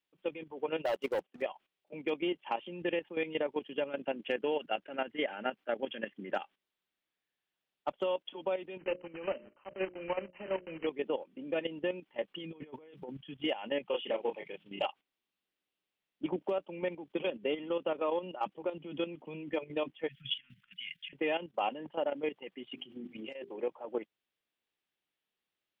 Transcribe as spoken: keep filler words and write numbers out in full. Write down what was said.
구체적인 보고는 아직 없으며 공격이 자신들의 소행이라고 주장한 단체도 나타나지 않았다고 전했습니다. 앞서 조 바이든 대통령은 카불 공원 테러 공격에도 민간인 등 대피 노력을 멈추지 않을 것이라고 밝혔습니다. 미국과 동맹국들은 내일로 다가온 아프간 주둔 군 병력 철수 시한까지 최대한 많은 사람을 대피시키기 위해 노력하고 있습니다.